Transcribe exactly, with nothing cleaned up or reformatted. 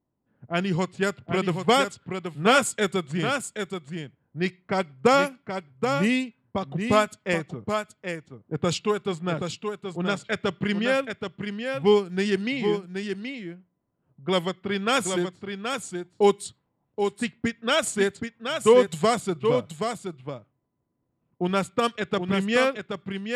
Они хотят продавать нас этот день. Нас этот день. Никогда, никогда не покупать это. Покупать это. Это что это значит? Это что это значит? У нас это пример, это пример в Неемии, в Неемии, глава тринадцать, глава тринадцать от, от пятнадцать, пятнадцать до двадцать два. До двадцать два. У нас там это пример, это пример.